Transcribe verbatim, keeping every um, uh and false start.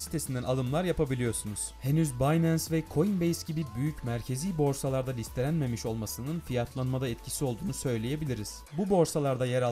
sitesinden alımlar yapabiliyorsunuz. Henüz Binance ve Coinbase gibi büyük merkezi borsalarda listelenmemiş olmasının fiyatlanmada etkisi olduğunu söyleyebiliriz. Bu borsalarda yer alan